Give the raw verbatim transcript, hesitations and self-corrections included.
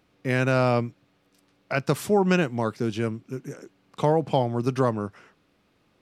And um, at the four minute mark, though, Jim, Carl Palmer, the drummer,